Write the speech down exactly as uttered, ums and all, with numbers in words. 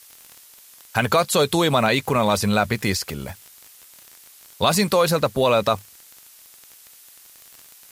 Hän katsoi tuimana ikkunalasin läpi tiskille. Lasin toiselta puolelta